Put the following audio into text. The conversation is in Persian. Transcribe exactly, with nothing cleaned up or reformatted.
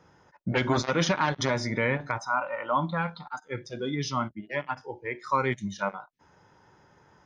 به گزارش الجزیره، قطر اعلام کرد که از ابتدای ژانویه از اوپک خارج می‌شود.